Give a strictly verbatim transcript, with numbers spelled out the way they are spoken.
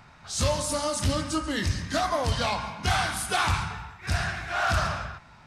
So sounds good to me. Come on, y'all. Non-stop.